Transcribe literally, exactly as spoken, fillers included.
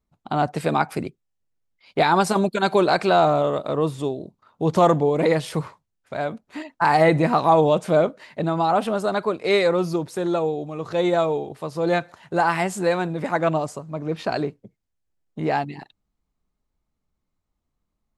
انا اتفق معاك في دي. يعني مثلا ممكن اكل اكله رز و... وطرب وريش و- فاهم؟ عادي هعوض، فاهم؟ انما ما اعرفش مثلا اكل ايه، رز وبسله وملوخيه وفاصوليا، لا احس دايما ان في حاجه ناقصه، ما اكذبش عليك يعني.